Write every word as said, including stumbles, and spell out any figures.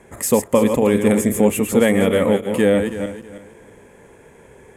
soppa vid torget i Helsingfors och så regnade och eh,